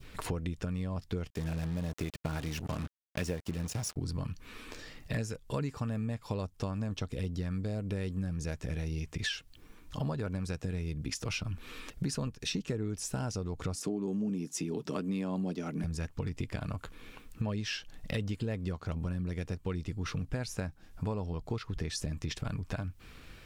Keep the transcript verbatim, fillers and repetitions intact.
fordítania a történelem menetét Párizsban, ezerkilencszázhúszban. Ez alighanem meghaladta nem csak egy ember, de egy nemzet erejét is. A magyar nemzet erejét biztosan. Viszont sikerült századokra szóló muníciót adnia a magyar nemzetpolitikának. Ma is egyik leggyakrabban emlegetett politikusunk persze, valahol Kossuth és Szent István után.